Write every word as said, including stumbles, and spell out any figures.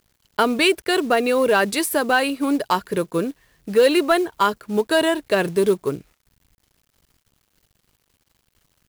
امبیدکر بنٛیٚوو راجیہ سبھایہ ہُنٛد اکھ رُکُن، غٲلباً اکھ مُقرر کردٕ رُکُن۔